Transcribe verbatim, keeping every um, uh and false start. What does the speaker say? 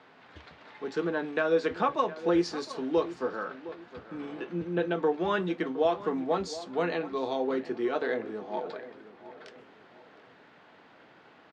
Which now there's a couple of places to look for her. N n number one, you can walk from one, one end of the hallway to the other end of the hallway.